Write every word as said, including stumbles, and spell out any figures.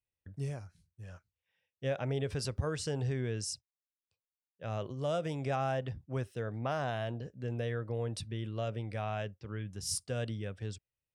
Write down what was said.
Yeah, yeah. Yeah, I mean, if it's a person who is uh, loving God with their mind, then they are going to be loving God through the study of his